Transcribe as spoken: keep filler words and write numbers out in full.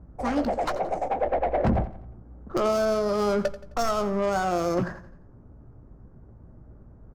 Side effects. Oh, oh, oh.